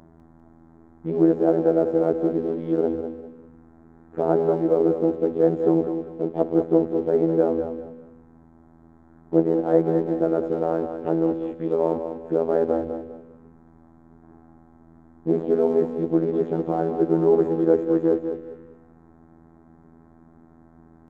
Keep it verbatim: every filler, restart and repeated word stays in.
Die Ursache der Naturalisierung, Verhandlung über Rüstungsbegrenzung und Abrüstung zu verhindern und den eigenen internationalen Handlungsspielraum zu erweitern. Nicht gelungen ist, die politischen, vor allem ökonomischen Widersprüche